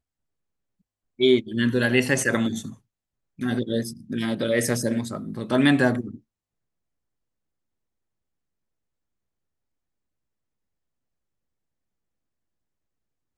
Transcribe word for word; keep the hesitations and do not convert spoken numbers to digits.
Y la naturaleza es hermosa. La naturaleza, la naturaleza es hermosa. Totalmente de acuerdo.